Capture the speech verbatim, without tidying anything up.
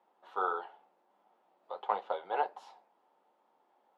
for about twenty-five minutes.